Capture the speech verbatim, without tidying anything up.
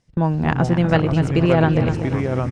många, alltså det är en väldigt inspirerande lista.